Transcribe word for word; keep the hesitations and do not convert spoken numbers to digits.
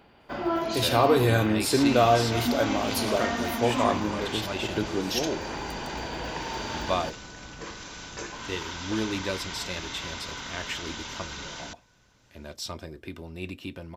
Ich habe Herrn Sindal nicht einmal zu seinem hervorragenden Bericht beglückwünscht. But it really doesn't stand a chance of actually becoming law. And that's something that people need to keep in mind.